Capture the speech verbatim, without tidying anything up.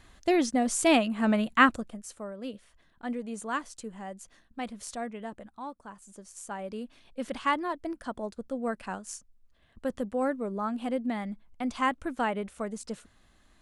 There is no saying how many applicants for relief under these last two heads might have started up in all classes of society if it had not been coupled with the workhouse. But the board were long-headed men and had provided for this difference.